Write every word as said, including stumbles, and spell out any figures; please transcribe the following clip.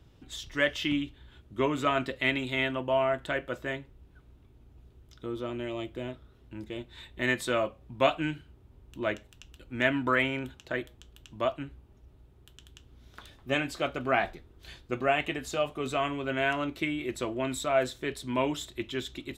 stretchy, goes on to any handlebar type of thing. Goes on there like that. Okay, and it's a button, like membrane type button. Then it's got the bracket. The bracket itself goes on with an Allen key. It's a one size fits most. It just it's